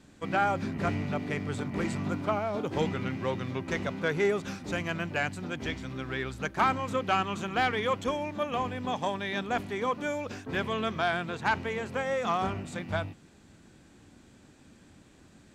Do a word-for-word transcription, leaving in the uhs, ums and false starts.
Down, cutting up capers and pleasing the crowd. Hogan and Grogan will kick up their heels, singing and dancing the jigs and the reels. The Connells, O'Donnells and Larry O'Toole, Maloney, Mahoney and Lefty O'Doul, nibble a man as happy as they on Saint Pat.